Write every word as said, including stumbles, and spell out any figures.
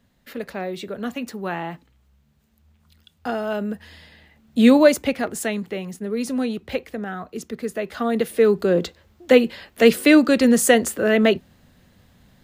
full of clothes, you've got nothing to wear. Um, you always pick out the same things. And the reason why you pick them out is because they kind of feel good. They they feel good in the sense that they make